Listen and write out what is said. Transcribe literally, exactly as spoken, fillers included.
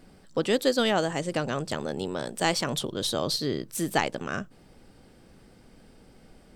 我觉得最重要的还是刚刚讲的，你们在相处的时候是自在的吗？